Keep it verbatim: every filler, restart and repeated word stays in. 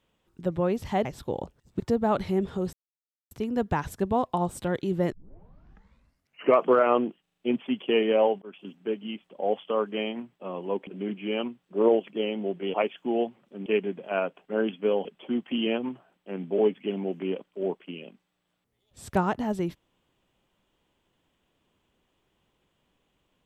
the boys' head high school. We talked about him hosting the basketball all-star event. Scott Brown, N C K L versus Big East All-Star game, uh, local new gym. Girls game will be high school, located at Marysville at two p.m., and boys game will be at four p.m. Scott has a